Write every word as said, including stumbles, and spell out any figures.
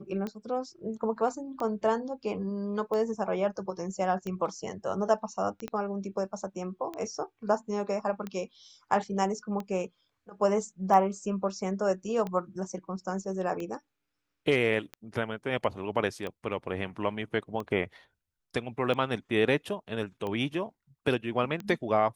y nosotros como que vas encontrando que no puedes desarrollar tu potencial al cien por ciento. ¿No te ha pasado a ti con algún tipo de pasatiempo eso? ¿Lo has tenido que dejar porque al final es como que no puedes dar el cien por ciento de ti o por las circunstancias de la vida? Eh, realmente me pasó algo parecido, pero por ejemplo a mí fue como que tengo un problema en el pie derecho, en el tobillo, pero yo igualmente jugaba